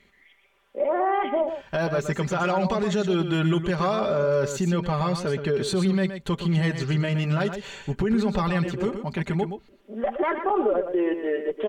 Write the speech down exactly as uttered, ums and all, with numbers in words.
Ah bah c'est comme ça. Alors on parle déjà de, de l'opéra euh, Sydney Opera House avec euh, ce remake Talking Heads Remain in Light. Vous pouvez nous en parler un petit peu en quelques mots? L'album de, de, de